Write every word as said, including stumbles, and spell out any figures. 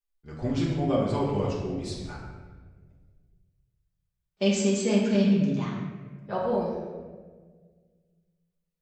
공신보감에서 도와주고 있습니다. 엑스에스에프엠입니다. 여보,